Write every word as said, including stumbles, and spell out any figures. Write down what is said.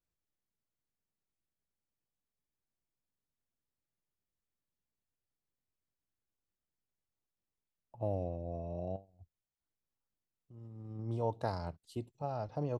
อ๋ออืมมีโอกาสคิดว่าถ้ามีโอ